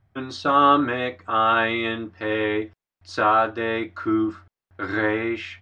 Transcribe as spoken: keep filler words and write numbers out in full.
Samek Ayin Pei Tzadei Kuf Reish